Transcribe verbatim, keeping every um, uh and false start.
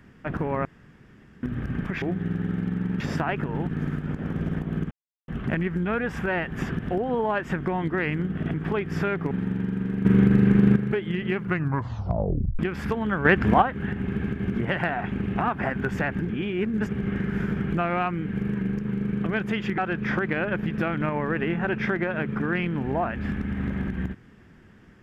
or push cycle, and you've noticed that all the lights have gone green, complete circle, but you, you've been you're still in a red light. Yeah, I've had this happen. Yeah. No, um, I'm going to teach you how to trigger, if you don't know already, how to trigger a green light.